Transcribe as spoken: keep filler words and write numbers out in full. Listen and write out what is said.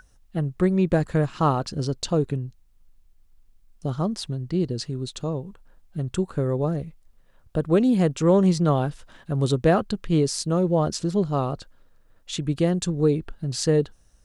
and bring me back her heart as a token." The huntsman did as he was told, and took her away. But when he had drawn his knife, and was about to pierce Snow White's little heart, she began to weep, and said,